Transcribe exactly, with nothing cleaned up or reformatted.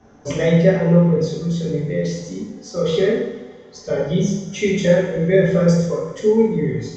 Later Hannover Solution University Social Studies tutor, we were first for two years.